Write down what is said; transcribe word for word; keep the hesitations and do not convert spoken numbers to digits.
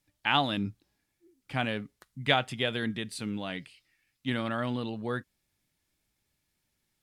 Alan kind of got together and did some like, you know, in our own little work